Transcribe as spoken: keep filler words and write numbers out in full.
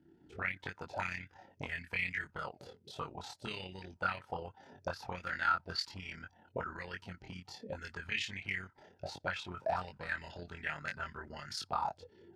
ranked at the time, and Vanderbilt. So it was still a little doubtful as to whether or not this team would really compete in the division here, especially with Alabama holding down that number one spot.